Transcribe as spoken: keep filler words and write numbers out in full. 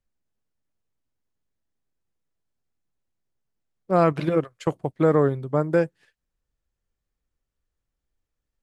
Ha, biliyorum, çok popüler oyundu. Ben de